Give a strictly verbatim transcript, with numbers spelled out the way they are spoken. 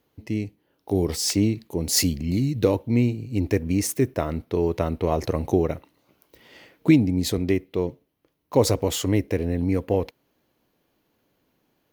corsi, consigli, dogmi, interviste e tanto, tanto altro ancora. Quindi mi sono detto: cosa posso mettere nel mio podcast